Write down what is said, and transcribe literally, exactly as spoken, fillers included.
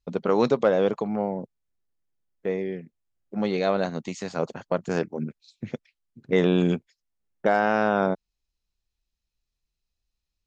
No te pregunto para ver cómo, eh, cómo llegaban las noticias a otras partes del mundo. El, acá